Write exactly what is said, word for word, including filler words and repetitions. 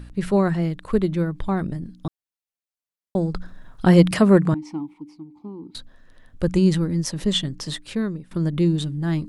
before I had quitted your apartment. I had covered myself with some clothes, but these were insufficient to secure me from the dews of night.